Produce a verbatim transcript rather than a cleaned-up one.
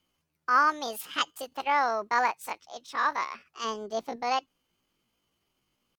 Armies had to throw bullets at each other, and if a bullet